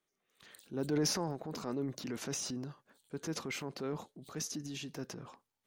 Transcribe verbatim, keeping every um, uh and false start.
L'adolescent rencontre un homme qui le fascine, peut-être chanteur ou prestidigitateur.